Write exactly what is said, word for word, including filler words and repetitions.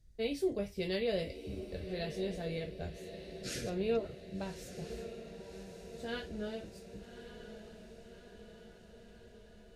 Me hizo un cuestionario de relaciones abiertas. Amigo, basta. Ya no es...